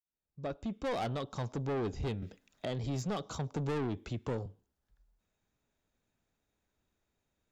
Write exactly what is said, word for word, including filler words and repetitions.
But people are not comfortable with him, and he's not comfortable with people.